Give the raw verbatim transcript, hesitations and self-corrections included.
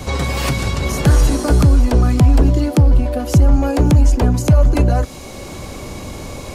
Ставьте покоя мои тревоги ко всем моим мыслям, стертый дорог.